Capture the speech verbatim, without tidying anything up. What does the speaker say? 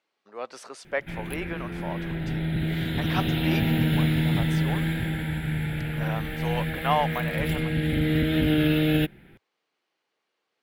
Du hattest Respekt vor Regeln und vor Autoritäten. Dann kam die Baby-Generation. Ähm, so, genau, meine Eltern...